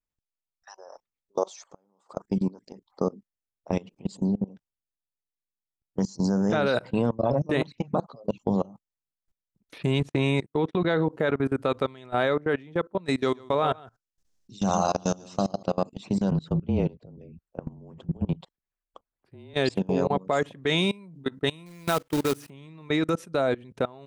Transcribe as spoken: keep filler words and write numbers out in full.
Nossos pais vão ficar pedindo o tempo todo. A gente precisa, precisa ver isso. Cara, Tinha várias tem. músicas bacanas por lá. Sim, sim. Outro lugar que eu quero visitar também lá é o Jardim Japonês. Já ouviu falar? Já, já ouvi falar, tava pesquisando sobre ele também. É muito bonito. Sim, é Você tipo vê uma algumas. parte bem, bem natura assim, no meio da cidade. Então,